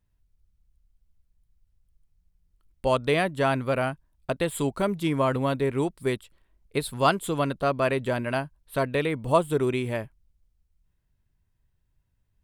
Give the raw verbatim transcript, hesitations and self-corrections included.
ਪੌਦਿਆਂ, ਜਾਨਵਰਾਂ ਅਤੇ ਸੂਖਮ ਜੀਵਾਣੂਆਂ ਦੇ ਰੂਪ ਵਿੱਚ ਇਸ ਵੰਨ ਸੁਵੰਨਤਾ ਬਾਰੇ ਜਾਣਨਾ ਸਾਡੇ ਲਈ ਬਹੁਤ ਜ਼ਰੂਰੀ ਹੈ।